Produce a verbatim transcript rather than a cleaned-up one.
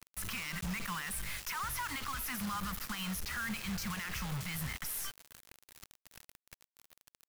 kid, Nicholas. Tell us how Nicholas's love of planes turned into an actual business.